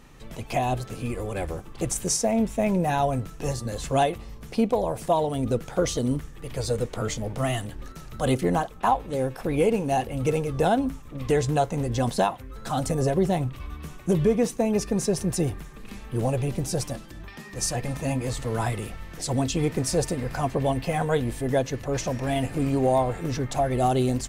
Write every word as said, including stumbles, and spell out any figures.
the Cavs, the Heat, or whatever. It's the same thing now in business, right? People are following the person because of the personal brand. But if you're not out there creating that and getting it done, there's nothing that jumps out. Content is everything. The biggest thing is consistency. You want to be consistent. The second thing is variety. So once you get consistent, you're comfortable on camera, you figure out your personal brand, who you are, who's your target audience,